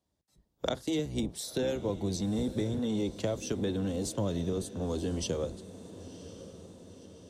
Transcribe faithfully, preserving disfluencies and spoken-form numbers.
وقتی یه هیپستر با گزینه‌ای بین یک کفش بدون اسم آدیداس مواجه می‌شود